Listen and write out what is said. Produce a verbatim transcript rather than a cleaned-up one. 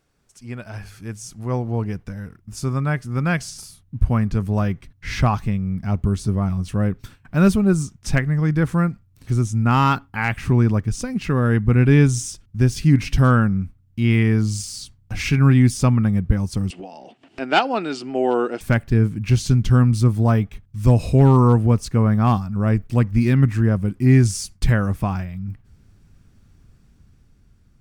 you know, it's we'll we'll get there. So the next the next point of like shocking outbursts of violence, right? And this one is technically different because it's not actually like a sanctuary, but it is this huge turn is Shinryu summoning at Baelsar's wall. And that one is more effective just in terms of like the horror of what's going on, right? Like the imagery of it is terrifying.